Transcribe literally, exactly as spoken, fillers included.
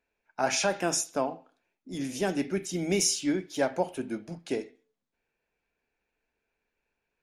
À chaque instant, il vient des petits messieurs qui apportent de bouquets.